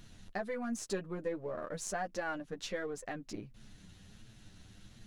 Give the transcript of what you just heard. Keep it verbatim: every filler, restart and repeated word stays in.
Everyone stood where they were or sat down if a chair was empty.